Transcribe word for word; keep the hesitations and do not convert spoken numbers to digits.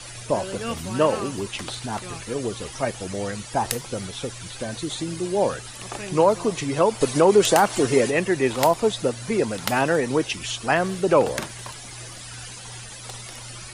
thought that the no which he snapped at her was a trifle more emphatic than the circumstances seemed to warrant. Nor could she help but notice after he had entered his office the vehement manner in which he slammed the door.